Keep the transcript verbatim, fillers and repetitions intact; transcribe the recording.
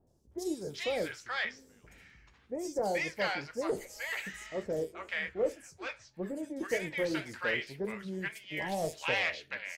Jesus, Jesus Christ. Christ. These guys These are guys fucking are serious. serious. Okay. Okay. Let's, let's, we're gonna do we're something gonna do crazy, something crazy. We're gonna, we're use, gonna use flashbangs.